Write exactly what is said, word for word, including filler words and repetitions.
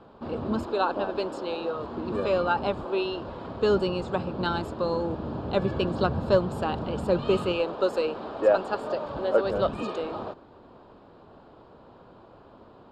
It must be like I've never been to New York. You yeah. feel like every building is recognisable, everything's like a film set. It's so busy and buzzy. It's yeah. fantastic. And there's okay. always lots to do.